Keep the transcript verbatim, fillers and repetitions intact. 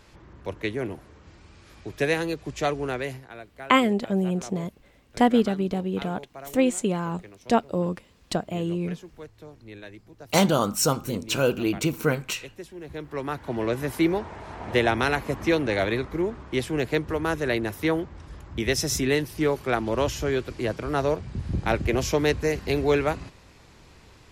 Porque yo no. ¿Ustedes han escuchado alguna vez al alcalde? And on the internet, w w w dot three c r dot org dot a u. And on something totally different. Este es un ejemplo más, como les decimos, de la mala gestión de Gabriel Cruz, y es un ejemplo más de la inacción y de ese silencio clamoroso y atronador al que nos somete en Huelva